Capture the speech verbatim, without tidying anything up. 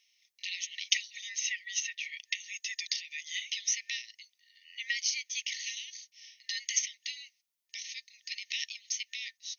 De la journée, Caroline, c'est lui, sais-tu arrêter de travailler? Car on sait pas, une maladie génétique rare donne des symptômes parfois qu'on ne connaît pas et on ne sait pas